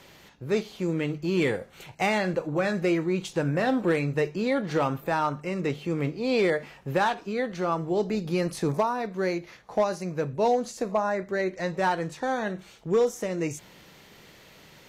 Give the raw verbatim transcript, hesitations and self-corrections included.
the human ear. And when they reach the membrane, the eardrum found in the human ear, that eardrum will begin to vibrate, causing the bones to vibrate, and that in turn will send a